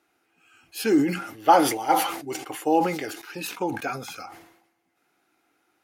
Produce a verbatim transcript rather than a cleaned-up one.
Soon Vaslav was performing as principal dancer.